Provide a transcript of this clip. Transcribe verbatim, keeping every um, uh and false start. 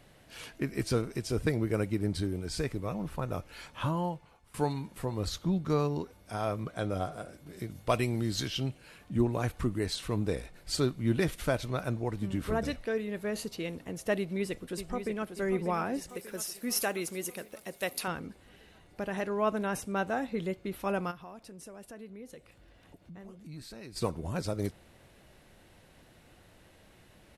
it, it's a it's a thing we're going to get into in a second. But I want to find out how, from from a schoolgirl um, and a, a budding musician, your life progressed from there. So you left Fatima, and what did you do from well, there? Well, I did go to university and, and studied music, which was probably not very wise, because who studies music at, the, at that time? But I had a rather nice mother who let me follow my heart, and so I studied music. And you say it's not wise. I think it's